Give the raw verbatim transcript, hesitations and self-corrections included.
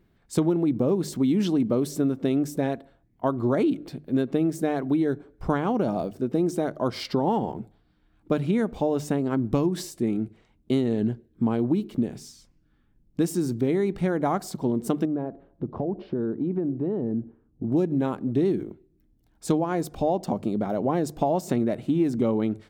So when we boast, we usually boast in the things that are great and the things that we are proud of, the things that are strong. But here Paul is saying, I'm boasting in my weakness. This is very paradoxical and something that the culture, even then, would not do. So why is Paul talking about it? Why is Paul saying that he is going